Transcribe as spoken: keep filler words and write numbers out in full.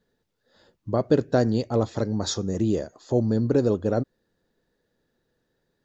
Va pertànyer a la francmaçoneria, fou membre del Gran